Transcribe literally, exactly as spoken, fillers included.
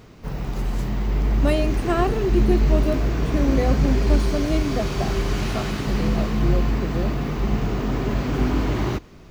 Mae ein car yn digwydd bod yn rhywle o gwmpas fan hyn bellach.